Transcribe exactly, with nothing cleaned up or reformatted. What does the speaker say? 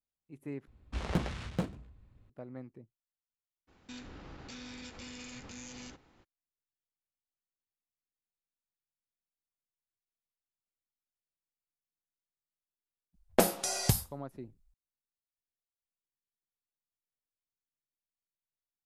y se totalmente. ¿Cómo así?